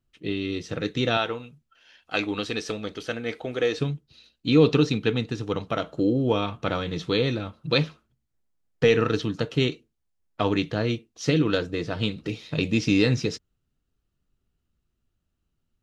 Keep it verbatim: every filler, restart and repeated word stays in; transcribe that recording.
eh, se retiraron, algunos en este momento están en el Congreso y otros simplemente se fueron para Cuba, para Venezuela, bueno, pero resulta que ahorita hay células de esa gente, hay disidencias.